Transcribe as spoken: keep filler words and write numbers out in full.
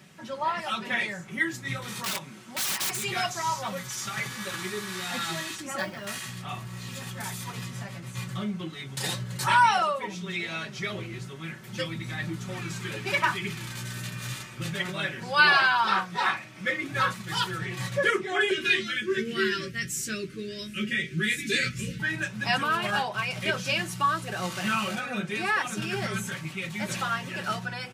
July up okay, in here. Here's the only problem. What? I see no problem. We got so excited that we didn't... Uh, twenty-two seconds. Oh. She just cracked. twenty-two seconds. Unbelievable. Oh! That means officially uh, Joey is the winner. Joey, the guy who told us to yeah. the, the big letters. Wow. Yeah. Maybe he knows from experience. Dude, what do you think, man? Wow, that's so cool. Okay, Randy's gonna open the Am door. Am I? Oh, I, no, Dan Spawn's gonna open it. No, no, no. Dan yes, Spawn is under contract. He can't do that. It's fine. He yeah. can open it.